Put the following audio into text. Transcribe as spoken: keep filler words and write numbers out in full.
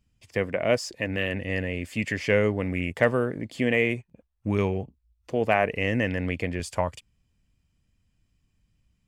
kicked over to us. And then in a future show, when we cover the Q and A, we'll pull that in and then we can just talk to